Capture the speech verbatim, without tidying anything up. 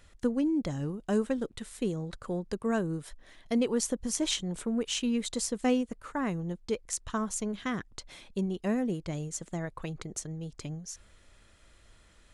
The window overlooked a field called the Grove, and it was the position from which she used to survey the crown of Dick's passing hat in the early days of their acquaintance and meetings.